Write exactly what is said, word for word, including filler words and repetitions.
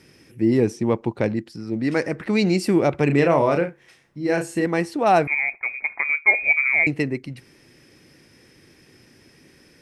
ver, assim, o apocalipse zumbi. Mas é porque o início, a primeira hora, ia ser mais suave. Entender que